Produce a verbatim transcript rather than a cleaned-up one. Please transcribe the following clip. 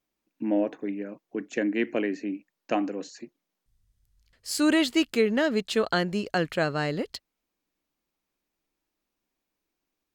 ਮੌਤ ਹੋਈ ਆ ਉਹ ਚੰਗੇ ਭਲੇ ਸੀ, ਤੰਦਰੁਸਤ ਸੀ। ਸੂਰਜ ਦੀ ਕਿਰਨਾਂ ਵਿੱਚੋਂ ਆਂਦੀ ਅਲਟਰਾਵਾਇਲਟ